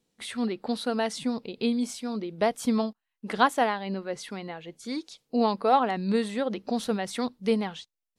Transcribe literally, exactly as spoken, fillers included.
des consommations et émissions des bâtiments grâce à la rénovation énergétique, ou encore la mesure des consommations d'énergie.